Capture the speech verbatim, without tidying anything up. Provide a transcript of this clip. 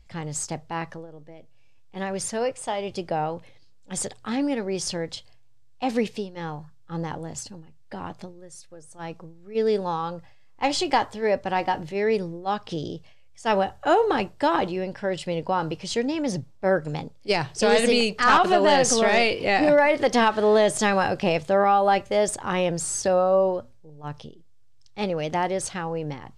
kind of step back a little bit. And I was so excited to go. I said, I'm going to research every female on that list. Oh my God, the list was like really long. I actually got through it, but I got very lucky because I went, oh my God, you encouraged me to go on because your name is Bergman. Yeah, so I had to be top of the list, right? Yeah. You're right at the top of the list. And I went, okay, if they're all like this, I am so lucky. Anyway, that is how we met.